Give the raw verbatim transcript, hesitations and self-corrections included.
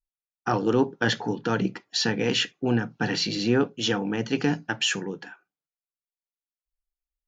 El grup escultòric segueix una precisió geomètrica absoluta.